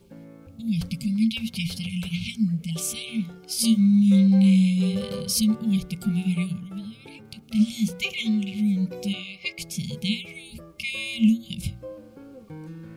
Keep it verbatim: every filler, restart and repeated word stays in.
återkommande utgifter eller händelser som, man, som återkommer varje år. Vi har hängt upp det lite grann runt högtider och lov.